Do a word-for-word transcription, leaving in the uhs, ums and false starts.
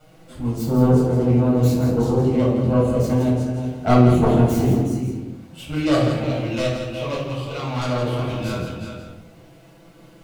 من سورة الإيمان الشهادة ألف سنة ألف وخمسين. بسم الله الرحمن الرحيم. والصلاة والسلام على رسول الله.